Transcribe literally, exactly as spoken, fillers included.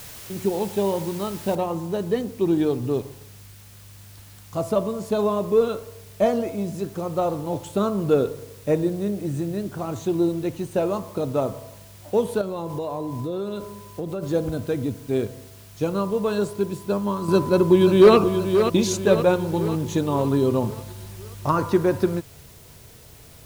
Çünkü o sevabından terazide denk duruyordu. Kasabın sevabı el izi kadar noksandı. Elinin izinin karşılığındaki sevap kadar. O sevabı aldı, o da cennete gitti. Cenab-ı Bayezid Bistami Hazretleri buyuruyor, buyuruyor, işte ben bunun için ağlıyorum. Akıbetimiz